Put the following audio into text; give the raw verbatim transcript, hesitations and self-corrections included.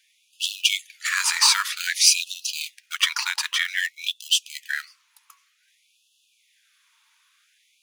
It has a Surf Life C D team, which includes a junior and adult program.